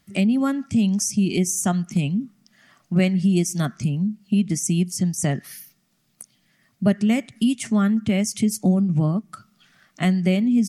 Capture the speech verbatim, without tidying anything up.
anyone thinks he is something when he is nothing, he deceives himself. But let each one test his own work, and then his